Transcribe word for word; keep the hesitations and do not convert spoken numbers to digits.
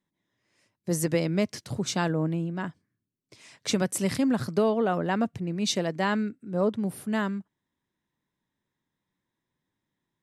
וזה באמת תחושה לא נעימה. כשמצליחים לחדור לעולם הפנימי של אדם מאוד מופנם,